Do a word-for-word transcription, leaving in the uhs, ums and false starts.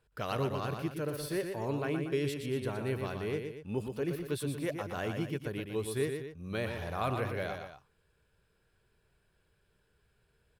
کاروبار کی طرف سے آن لائن پیش کیے جانے والے مختلف قسم کے ادائیگی کے طریقوں سے میں حیران رہ گیا۔